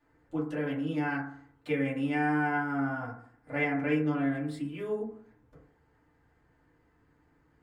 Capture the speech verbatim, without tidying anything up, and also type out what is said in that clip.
Pultre venía, que venía Ryan Reynolds en el M C U.